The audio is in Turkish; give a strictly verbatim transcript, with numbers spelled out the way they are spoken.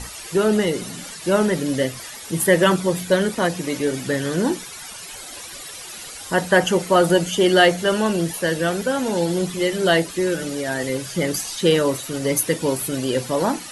Görme, görmedim de. Instagram postlarını takip ediyorum ben onun. Hatta çok fazla bir şey like'lamam Instagram'da ama onunkileri like'lıyorum yani. Hem şey olsun, destek olsun diye falan.